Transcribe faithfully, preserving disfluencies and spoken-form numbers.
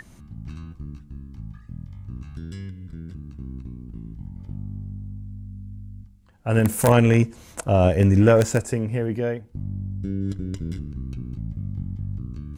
And then finally, uh, in the lower setting, here we go.